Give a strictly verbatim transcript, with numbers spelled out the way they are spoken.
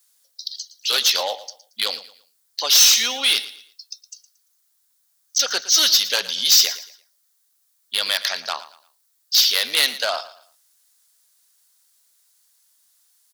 追求用 pursuing 这个自己的理想，你有没有看到前面的